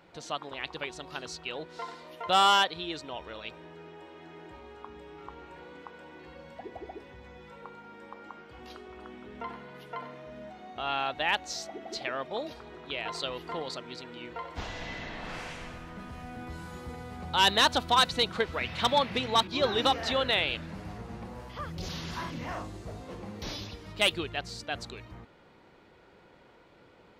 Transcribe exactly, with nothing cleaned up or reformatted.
to suddenly activate some kind of skill, but he is not really. Uh, that's terrible. Yeah, so of course I'm using you. And that's a five percent crit rate. Come on, be luckier, live up to your name. Okay, good. That's that's good.